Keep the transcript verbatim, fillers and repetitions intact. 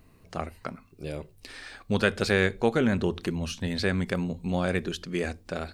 tarkkana. Mutta että se kokeellinen tutkimus, niin se mikä mua erityisesti viehättää